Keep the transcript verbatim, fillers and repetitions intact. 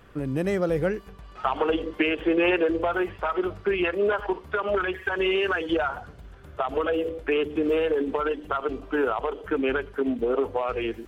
நினைவலைகள். தமிழை பேசினேன் என்பதை தவிர்த்து என்ன குற்றம் நினைத்தனேன் ஐயா. தமிழை பேசினேன் என்பதை தவிர்த்து அவருக்கும் எனக்கும் வேறுபாடு.